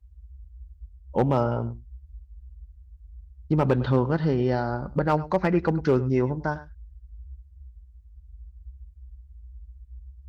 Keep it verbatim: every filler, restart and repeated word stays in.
Ủa mà nhưng mà bình thường á thì à, bên ông có phải đi công trường nhiều không ta?